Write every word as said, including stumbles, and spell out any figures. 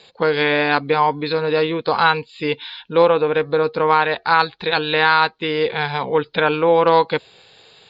che abbiamo bisogno di aiuto, anzi loro dovrebbero trovare altri alleati eh, oltre a loro che